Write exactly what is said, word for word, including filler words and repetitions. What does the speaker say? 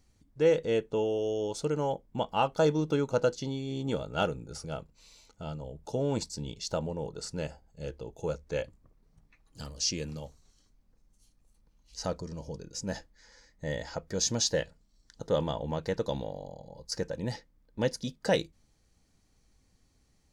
で、えっと、それの、まあ、アーカイブという形にはなるんですが、あの、高音質にしたものをですね、えっと、こうやって、あの、支援のサークルの方でですね、えー、発表しまして、あとはまあ、おまけとかもつけたりね、毎月いっかい、